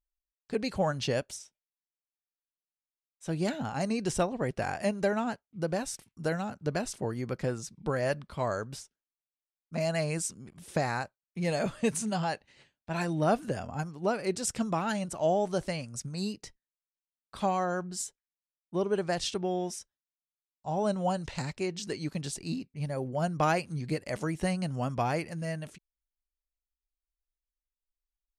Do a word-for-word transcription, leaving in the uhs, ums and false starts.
Could be corn chips. So yeah, I need to celebrate that. And they're not the best. They're not the best for you because bread, carbs, mayonnaise, fat, you know, it's not, but I love them. I'm love it. Just combines all the things, meat, carbs, a little bit of vegetables, all in one package that you can just eat, you know, one bite and you get everything in one bite. And then if